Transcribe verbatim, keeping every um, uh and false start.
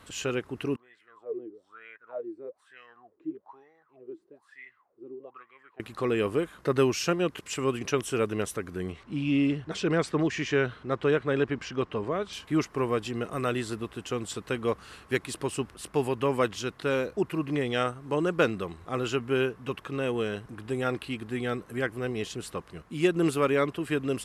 szereg utrudnień związanych z realizacją kilku inwestycji zarówno drogowych, jak i kolejowych. Tadeusz Szemiot, przewodniczący Rady Miasta Gdyni. I nasze miasto musi się na to jak najlepiej przygotować. Już prowadzimy analizy dotyczące tego, w jaki sposób spowodować, że te utrudnienia, bo one będą, ale żeby dotknęły gdynianki i gdynian jak w najmniejszym stopniu. I jednym z wariantów, jednym z